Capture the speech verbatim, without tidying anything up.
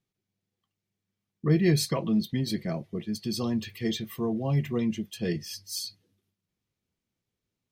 Radio Scotland's music output is designed to cater for a wide range of tastes.